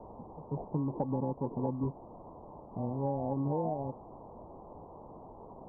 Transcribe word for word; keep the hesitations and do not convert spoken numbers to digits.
قصة المخدرات والحاجات دي، يعني ان هو